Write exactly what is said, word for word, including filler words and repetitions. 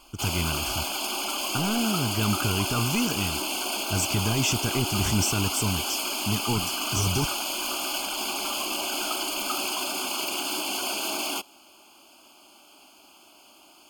ותגן עליך. אה, גם כרית אוויר אין. אז כדאי שתעט בכניסה לצומת. מאוד רבות.